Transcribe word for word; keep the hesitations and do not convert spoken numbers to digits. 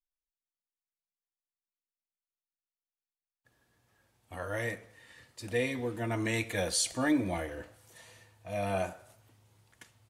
All right, today we're going to make a spring wire. Uh,